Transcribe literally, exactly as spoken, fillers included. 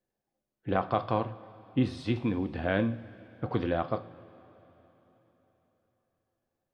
العقاقر i الزيت n udhan akked lɛeqq.